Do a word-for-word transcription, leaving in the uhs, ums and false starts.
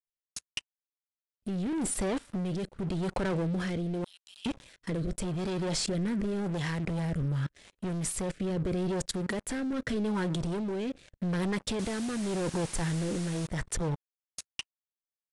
UNICEF nĩ gĩkundi gĩkoragwo mũhari-inĩ wa harĩ gũteithĩrĩria ciana thĩ yothe handũ ya rũma. UNICEF yambĩrĩirie ũtungata mwaka-inĩ wa ngiri ĩmwe magana kenda ma mĩrongo ĩtano na ithatũ.